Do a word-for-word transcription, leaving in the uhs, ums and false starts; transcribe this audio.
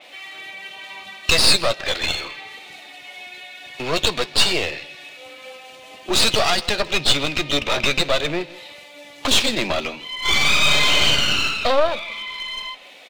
कैसी बात कर रही हो? वो तो बच्ची है, उसे तो आज तक अपने जीवन के दुर्भाग्य के बारे में कुछ भी नहीं मालूम। ओह,